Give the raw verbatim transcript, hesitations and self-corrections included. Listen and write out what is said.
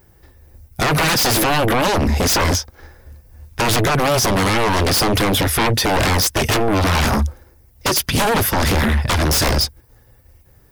"Our grass is very green," he says. There's a good reason that Ireland is sometimes referred to as the Emerald Isle. "It's beautiful here," Evan says.